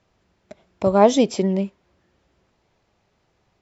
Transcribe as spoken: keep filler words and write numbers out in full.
положительный